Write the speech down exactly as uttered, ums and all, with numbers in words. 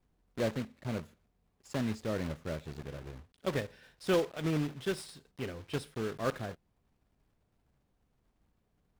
Yeah, I think kind of semi-starting afresh is a good idea. Okay, so, I mean, just, you know, just for archive